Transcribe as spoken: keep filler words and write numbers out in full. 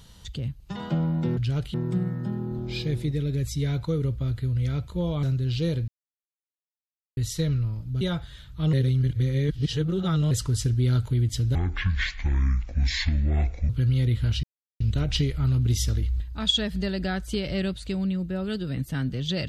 Đaki, šefi delegacji jako Evropa ke unijako, andežer semno Bakija, ano reimir be više brudano, esko Srbijako Ivica Dačić, premijeri Hašim Tači, ano Briseli. A šef delegacije Europske unije u Beogradu Vincent Dežer